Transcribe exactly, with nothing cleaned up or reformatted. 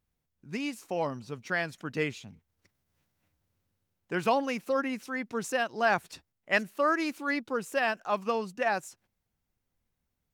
these forms of transportation. There's only thirty-three percent left, and thirty-three percent of those deaths